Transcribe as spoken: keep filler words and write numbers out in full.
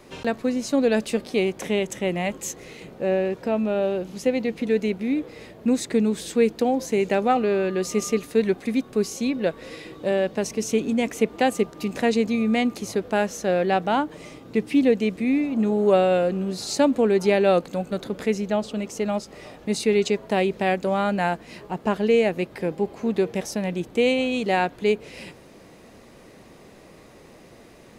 La position de la Turquie est très très nette. Euh, comme euh, vous savez, depuis le début, nous ce que nous souhaitons, c'est d'avoir le, le cessez-le-feu le plus vite possible, euh, parce que c'est inacceptable, c'est une tragédie humaine qui se passe euh, là-bas. Depuis le début, nous, euh, nous sommes pour le dialogue. Donc notre président, son Excellence, M. Recep Tayyip Erdogan, a, a parlé avec beaucoup de personnalités. Il a appelé